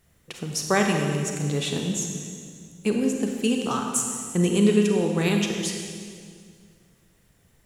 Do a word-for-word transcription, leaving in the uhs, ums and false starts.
from spreading in these conditions, it was the feedlots and the individual ranchers.